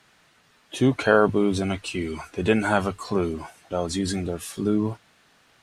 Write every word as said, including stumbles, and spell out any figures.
Two caribous in a queue. They didn't have a clue that I was using their flue.